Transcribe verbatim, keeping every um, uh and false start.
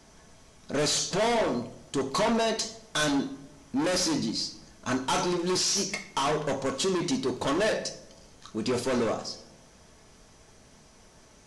respond to comment and messages, and actively seek out opportunity to connect with your followers.